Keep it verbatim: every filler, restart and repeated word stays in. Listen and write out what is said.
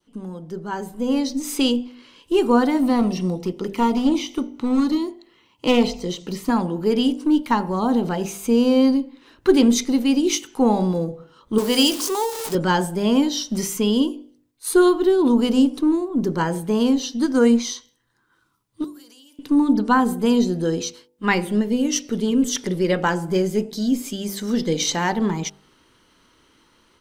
de base dez de C. E agora vamos multiplicar isto por esta expressão logarítmica, agora vai ser... Podemos escrever isto como logaritmo de base dez de C sobre logaritmo de base dez de dois. Logaritmo de base dez de dois. Mais uma vez, podemos escrever a base dez aqui, se isso vos deixar mais.